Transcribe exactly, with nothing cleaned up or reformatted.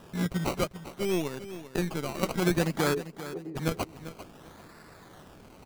you can step forward into that. That's really going to go nuts.